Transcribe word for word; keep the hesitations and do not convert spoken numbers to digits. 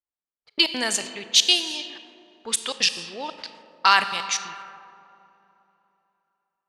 Тюремное заключение, пустой живот, армия чужих.